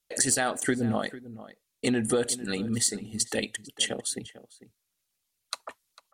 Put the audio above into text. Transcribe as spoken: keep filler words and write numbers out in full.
is out through the night, inadvertently missing his date with Chelsea.